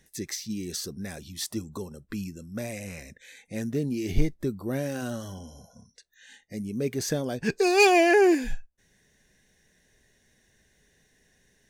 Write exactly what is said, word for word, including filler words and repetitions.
Six years from now, you still gonna be the man. And then you hit the ground and you make it sound like, ah!